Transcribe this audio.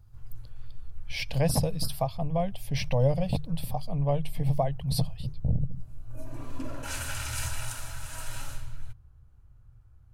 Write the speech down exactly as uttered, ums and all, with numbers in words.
Stresser ist Fachanwalt für Steuerrecht und Fachanwalt für Verwaltungsrecht.